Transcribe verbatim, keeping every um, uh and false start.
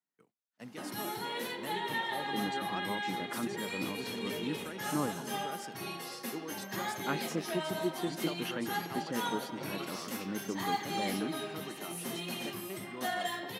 And guess what? Now you can call them on your auto insurance too. It works just like Accessibility-System beschränkt sich bisher größtenteils auf die Vermittlung durch Pläne.